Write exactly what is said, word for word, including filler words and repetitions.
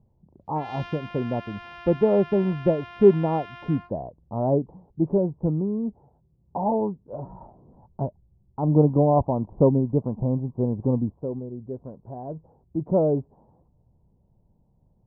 I, I shouldn't say nothing, but there are things that should not keep that, all right? Because to me, all uh, I, I'm going to go off on so many different tangents, and it's going to be so many different paths, because